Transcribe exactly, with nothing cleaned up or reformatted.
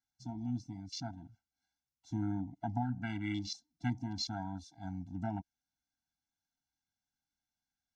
to use the incentive to abort babies, take their cells, and develop